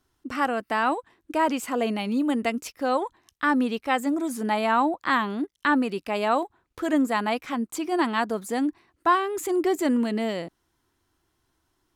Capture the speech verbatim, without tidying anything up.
भारताव गारि सालायनायनि मोन्दांथिखौ आमेरिकाजों रुजुनायाव आं आमेरिकायाव फोरोंजानाय खान्थिगोनां आदबजों बांसिन गोजोन मोनो।